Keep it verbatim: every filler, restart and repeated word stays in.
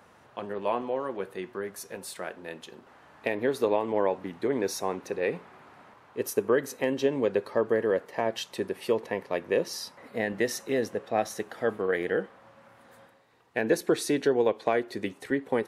on your lawnmower with a Briggs and Stratton engine. And here's the lawnmower I'll be doing this on today. It's the Briggs engine with the carburetor attached to the fuel tank like this. And this is the plastic carburetor. And this procedure will apply to the three point